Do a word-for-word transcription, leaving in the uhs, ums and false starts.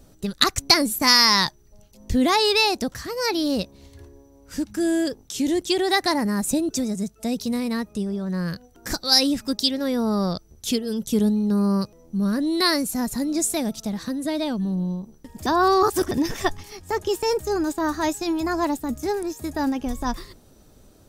でもアクタンさ、プライベートかなり服キュルキュルだからな。船長じゃ絶対着ないなっていうような可愛い服着るのよ。キュルンキュルンの。もうあんなんさ、さんじゅっさいが着たら犯罪だよ、もう。あー、そっか、なんか、さっき船長のさ、配信見ながらさ、準備してたんだけどさ、